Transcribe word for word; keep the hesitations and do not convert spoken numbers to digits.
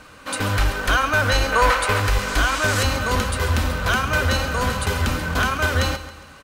I'm a rainbow too. I'm a rainbow too. I'm a rainbow too. I'm a rainbow.